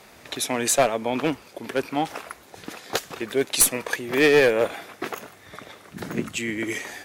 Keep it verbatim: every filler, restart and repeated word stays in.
qui sont laissés à l'abandon complètement, et d'autres qui sont privés euh, avec du,